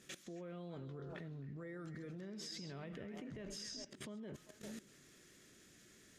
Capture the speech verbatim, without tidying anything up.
foil and, and rare goodness. You know, I, I think that's fun that